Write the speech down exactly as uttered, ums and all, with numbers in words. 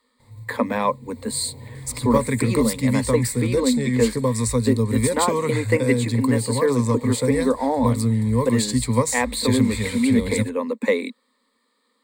come out with this Patryk Rykowski, witam serdecznie, już chyba w zasadzie dobry wieczór. Dziękuję Tomasz za zaproszenie. Bardzo mi miło gościć u Was. Cieszymy się, że przyjąłeś.